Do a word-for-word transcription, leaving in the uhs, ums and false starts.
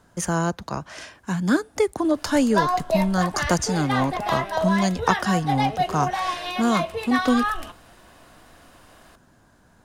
さとか、あ、なんでこの太陽ってこんなの形なのとか、こんなに赤いのとか、まあ本当に